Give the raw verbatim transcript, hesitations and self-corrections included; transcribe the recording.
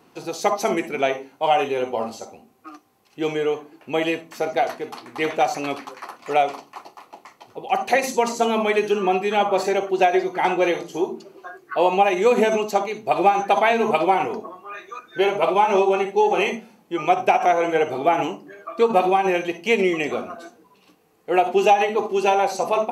जस्तो सक्षम मित्रलाई अगाडि लिएर बढ्न सकौँ। यो मेरो मैले सरकार देवतासँग एउटा अब अट्ठाइस वर्षसँग मैले जुन मन्दिरमा बसेर पुजारीको काम गरेको छु, अब मलाई यो हेर्नु छ कि भगवान तपाईहरू भगवान हो, मेरो भगवान हो भने को भने यो मतदाताहरू मेरो भगवान हुन्। त्यो भगवानहरूले के निर्णय गर्नुहुन्छ? एउटा पुजारीको पूजालाई सफल